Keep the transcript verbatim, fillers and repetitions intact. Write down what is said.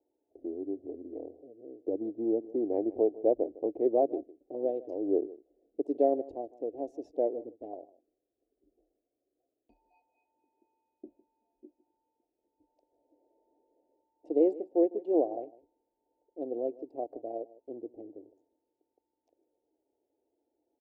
Creative Radio. W G X C ninety point seven. Okay, Rodney. All right. All yours. It's a Dharma talk, so it has to start with a bell. Today is the fourth of July, and I'd like to talk about independence.